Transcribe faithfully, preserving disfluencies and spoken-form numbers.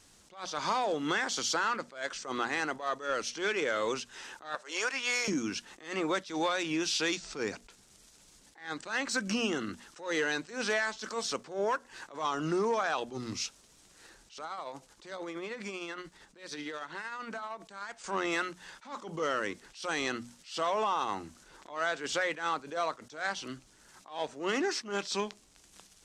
plus a whole mess of sound effects from the Hanna-Barbera studios are for you to use any which way you see fit. And thanks again for your enthusiastical support of our new albums. So, till we meet again, this is your hound dog type friend, Huckleberry, saying so long. Or as we say down at the delicatessen, auf Wiener Schnitzel.